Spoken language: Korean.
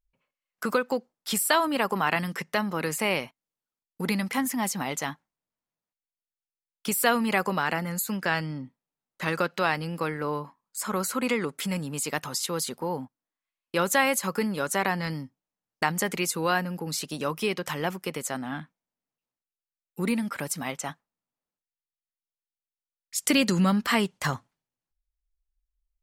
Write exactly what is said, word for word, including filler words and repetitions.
그걸 꼭 기싸움이라고 말하는 그딴 버릇에 우리는 편승하지 말자. 기싸움이라고 말하는 순간 별것도 아닌 걸로 서로 소리를 높이는 이미지가 더 씌워지고 여자의 적은 여자라는 남자들이 좋아하는 공식이 여기에도 달라붙게 되잖아. 우리는 그러지 말자. 스트릿 우먼 파이터.